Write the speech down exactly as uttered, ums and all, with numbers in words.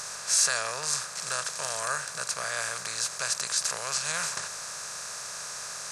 cells.r. That's why I have these plastic straws here.